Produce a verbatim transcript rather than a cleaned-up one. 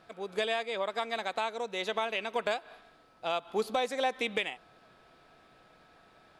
පුද්ගලයාගේ හොරකම් ගැන කතා කරොත් දේශපාලනට එනකොට පුස් බයිසිකලයක් තිබ්බේ නැහැ.